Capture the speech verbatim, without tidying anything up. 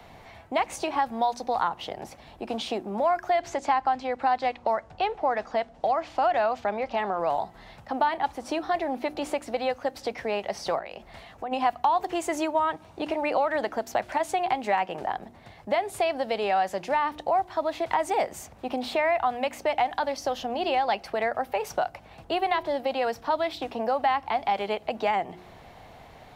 Next, you have multiple options. You can shoot more clips to tack onto your project or import a clip or photo from your camera roll. Combine up to two hundred fifty-six video clips to create a story. When you have all the pieces you want, you can reorder the clips by pressing and dragging them. Then save the video as a draft or publish it as is. You can share it on Mixbit and other social media like Twitter or Facebook. Even after the video is published, you can go back and edit it again.